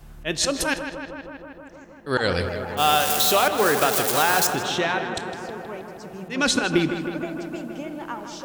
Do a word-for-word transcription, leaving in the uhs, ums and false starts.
And sometimes... Rarely. Uh, so I worry about the glass, the chat. They must not be...